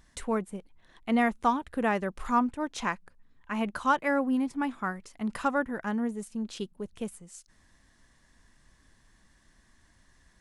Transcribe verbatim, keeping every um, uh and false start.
towards it, and ere thought could either prompt or check, I had caught Arowhena to my heart and covered her unresisting cheek with kisses.